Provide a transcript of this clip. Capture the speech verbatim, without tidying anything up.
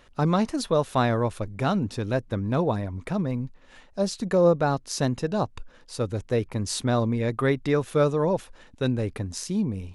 I might as well fire off a gun to let them know I am coming, as to go about scented up, so that they can smell me a great deal further off than they can see me.